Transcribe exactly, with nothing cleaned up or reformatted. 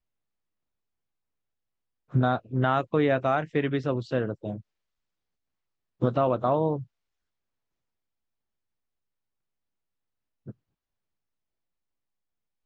ना ना कोई आकार फिर भी सब उससे लड़ते हैं। बताओ बताओ।